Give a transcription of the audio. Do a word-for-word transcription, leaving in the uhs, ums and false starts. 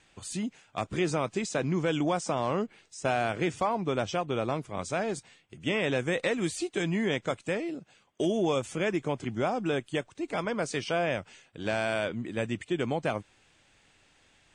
a présenté sa nouvelle loi cent un, sa réforme de la Charte de la langue française, eh bien, elle avait, elle aussi, tenu un cocktail aux frais des contribuables qui a coûté quand même assez cher. La, la députée de Montarville